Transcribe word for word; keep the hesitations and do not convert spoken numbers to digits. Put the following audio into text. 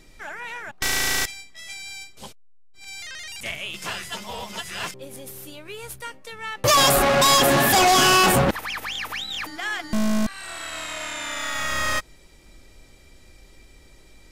Is it serious, Doctor Rabbit? Yes, it's serious! Lol.